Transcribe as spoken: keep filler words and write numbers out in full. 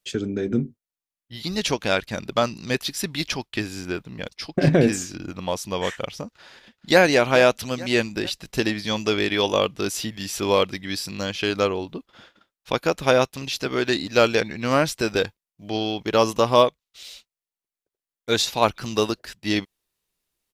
yaşlarındaydım. Yine çok erkendi. Ben Matrix'i birçok kez izledim yani. Çok kez Evet. izledim aslında bakarsan. Yer yer hayatımın bir yerinde işte televizyonda veriyorlardı, C D'si vardı gibisinden şeyler oldu. Fakat hayatımda işte böyle ilerleyen üniversitede bu biraz daha öz farkındalık diye